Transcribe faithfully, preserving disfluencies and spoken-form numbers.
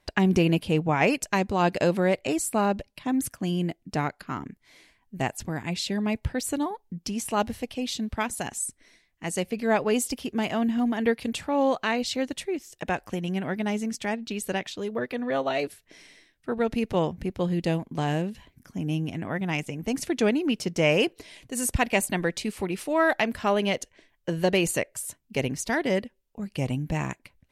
I'm Dana K. White. I blog over at a slob comes clean dot com. That's where I share my personal deslobification process. As I figure out ways to keep my own home under control, I share the truth about cleaning and organizing strategies that actually work in real life for real people, people who don't love cleaning and organizing. Thanks for joining me today. This is podcast number two forty-four. I'm calling it The Basics, Getting Started or Getting Back.